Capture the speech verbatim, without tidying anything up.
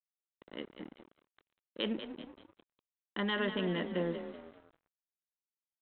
it, it, another thing that there's